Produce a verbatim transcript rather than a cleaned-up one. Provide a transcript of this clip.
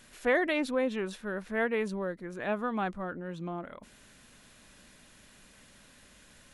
Fair day's wages for a fair day's work is ever my partner's motto.